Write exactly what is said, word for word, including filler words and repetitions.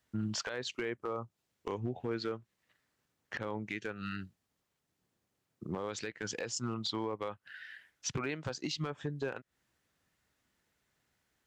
ein Skyscraper oder Hochhäuser. Kaum geht dann mal was Leckeres essen und so, aber das Problem, was ich immer finde,